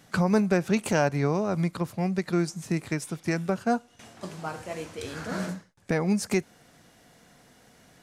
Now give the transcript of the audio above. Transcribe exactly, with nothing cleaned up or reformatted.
Willkommen bei Frick Radio. Am Mikrofon begrüßen Sie Christoph Dirnbacher und Margarete Endel. Bei uns geht